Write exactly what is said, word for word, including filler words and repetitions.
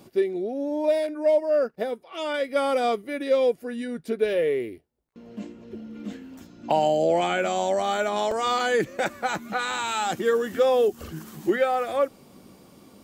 thing Land Rover, have I got a video for you today. All right, all right, all right. Here we go. We got to